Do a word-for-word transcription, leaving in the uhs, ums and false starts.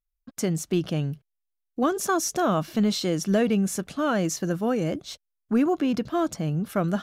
Captain speaking. Once our staff finishes loading supplies for the voyage, we will be departing from the